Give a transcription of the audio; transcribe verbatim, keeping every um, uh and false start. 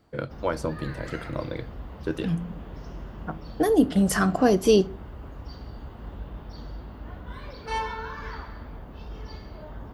呃外送平台就看到那个，就点。嗯，好，那你平常会自己